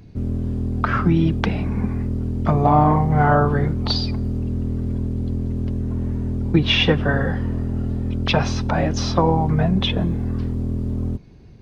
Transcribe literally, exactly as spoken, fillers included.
creeping along our roots. We shiver just by its sole mention.